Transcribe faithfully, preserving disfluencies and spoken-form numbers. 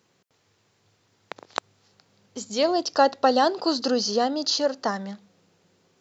сделать cut полянку с друзьями чертами